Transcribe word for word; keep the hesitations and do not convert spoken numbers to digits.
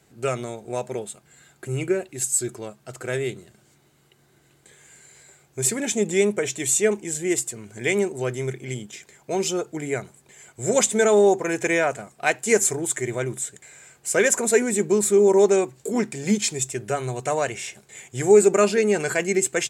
данного вопроса. Книга из цикла «Откровения». На сегодняшний день почти всем известен Ленин Владимир Ильич, он же Ульянов. Вождь мирового пролетариата, отец русской революции. В Советском Союзе был своего рода культ личности данного товарища. Его изображения находились почти